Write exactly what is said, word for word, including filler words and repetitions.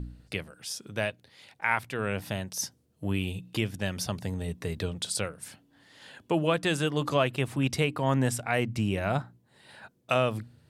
givers, that after an offense, we give them something that they don't deserve. But what does it look like if we take on this idea of